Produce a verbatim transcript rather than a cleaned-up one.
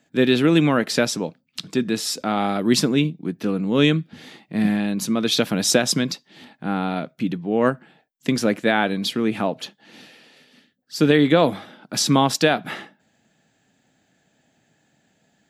that is really more accessible. I did this uh, recently with Dylan William and some other stuff on assessment, uh, Pete DeBoer, things like that, and it's really helped. So there you go, a small step.